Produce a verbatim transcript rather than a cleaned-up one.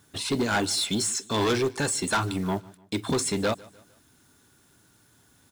Le tribunal fédéral suisse rejeta ces arguments et procéda